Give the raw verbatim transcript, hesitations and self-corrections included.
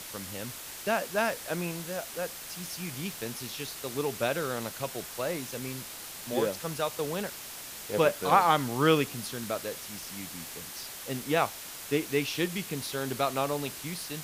from him. That, that I mean, that, that T C U defense is just a little better on a couple plays. I mean, Moritz yeah. comes out the winner. Yeah, but but I, I'm really concerned about that T C U defense. And, yeah, they, they should be concerned about not only Houston,